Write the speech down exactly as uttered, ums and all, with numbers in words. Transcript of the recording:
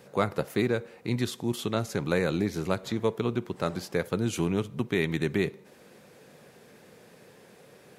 quarta-feira, em discurso na Assembleia Legislativa pelo deputado Stephanie Júnior, do P M D B.